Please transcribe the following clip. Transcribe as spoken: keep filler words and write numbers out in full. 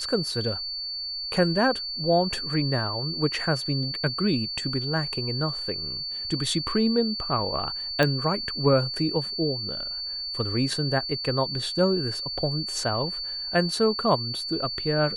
Let's consider, can that want renown which has been agreed to be lacking in nothing, to be supreme in power, and right worthy of honour, for the reason that it cannot bestow this upon itself, and so comes to appear